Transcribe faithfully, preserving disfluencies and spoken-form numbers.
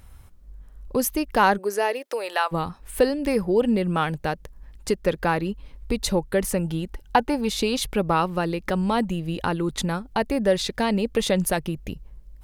ਉਸ ਦੀ ਕਾਰਗੁਜ਼ਾਰੀ ਤੋਂ ਇਲਾਵਾ, ਫ਼ਿਲਮ ਦੇ ਹੋਰ ਨਿਰਮਾਣ ਤੱਤ, ਚਿੱਤਰਕਾਰੀ, ਪਿਛੋਕੜ ਸੰਗੀਤ ਅਤੇ ਵਿਸ਼ੇਸ਼ ਪ੍ਰਭਾਵ ਵਾਲੇ ਕੰਮਾਂ ਦੀ ਵੀ ਆਲੋਚਨਾ ਅਤੇ ਦਰਸ਼ਕਾਂ ਨੇ ਪ੍ਰਸ਼ੰਸਾ ਕੀਤੀ।